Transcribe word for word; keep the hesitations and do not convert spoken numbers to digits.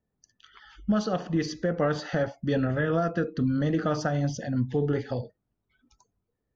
Most of these papers have been related to medical science and public health.